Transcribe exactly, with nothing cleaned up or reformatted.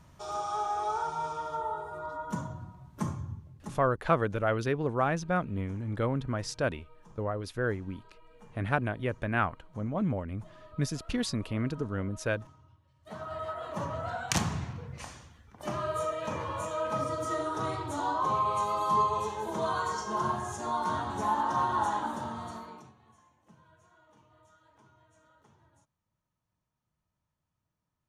Far recovered that I was able to rise about noon and go into my study, though I was very weak, and had not yet been out, when one morning Missus Pearson came into the room and said,